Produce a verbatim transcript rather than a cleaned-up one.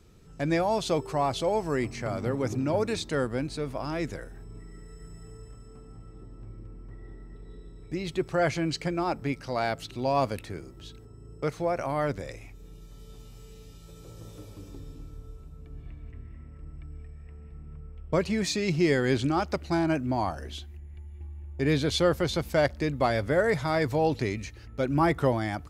and they also cross over each other with no disturbance of either. These depressions cannot be collapsed lava tubes, but what are they? What you see here is not the planet Mars. It is a surface affected by a very high voltage but microamp